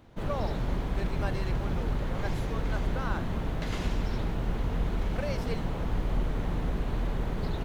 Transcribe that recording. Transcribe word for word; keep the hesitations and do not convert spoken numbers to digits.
No, per rimanere con loro, è un'azione naturale. Prese il